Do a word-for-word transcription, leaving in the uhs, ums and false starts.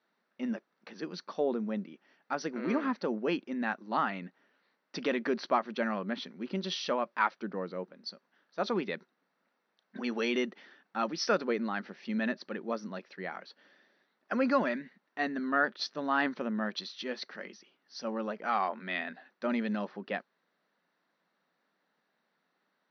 in the because it was cold and windy. I was like, mm. we don't have to wait in that line to get a good spot for general admission. We can just show up after doors open. So, so that's what we did. We waited. Uh, we still had to wait in line for a few minutes, but it wasn't like three hours. And we go in, and the merch, the line for the merch is just crazy. So we're like, oh man, don't even know if we'll get